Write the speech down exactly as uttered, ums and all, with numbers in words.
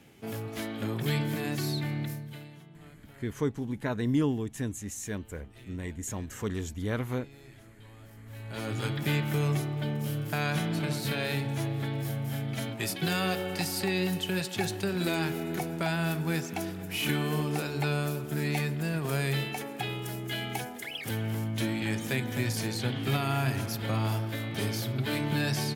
Que foi publicada em mil oitocentos e sessenta na edição de Folhas de Erva. It's not disinterest, just a lack of bandwidth. I'm sure they're lovely in their way. Do you think this is a blind spot, this weakness?